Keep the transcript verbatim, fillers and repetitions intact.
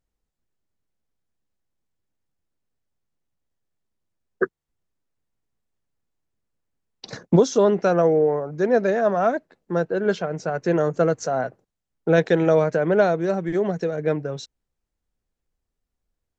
بص، هو انت لو الدنيا ضيقة معاك ما تقلش عن ساعتين او ثلاث ساعات، لكن لو هتعملها قبلها بيوم هتبقى جامدة.